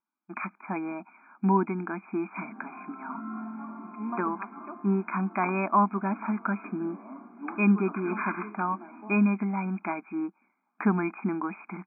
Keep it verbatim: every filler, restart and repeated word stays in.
각처에 모든 것이 살 것이며 또 이 강가에 어부가 설 것이니 엔게디에서부터 에네글라임까지 금을 치는 곳이 될